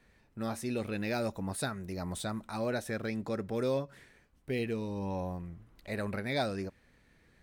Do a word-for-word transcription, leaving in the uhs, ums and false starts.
No así los renegados como Sam, digamos. Sam ahora se reincorporó, pero era un renegado, digamos.